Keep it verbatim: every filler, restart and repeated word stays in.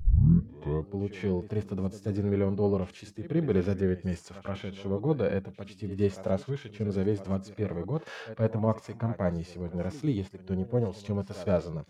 получил триста двадцать один миллион долларов чистой прибыли за девять месяцев прошедшего года. Это почти в десять раз выше, чем за весь двадцать первый год. Поэтому акции компании сегодня росли. Если кто не понял, с чем это связано.